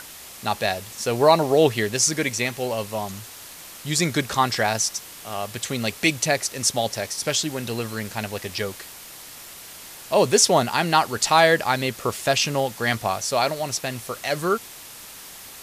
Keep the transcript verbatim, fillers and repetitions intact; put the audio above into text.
not bad. So we're on a roll here. This is a good example of um, using good contrast uh, between like big text and small text, especially when delivering kind of like a joke. Oh, this one, I'm not retired. I'm a professional grandpa. So I don't want to spend forever